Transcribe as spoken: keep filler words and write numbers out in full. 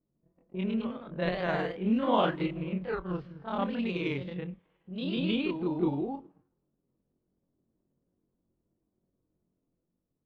in that are involved in interprocess communication need to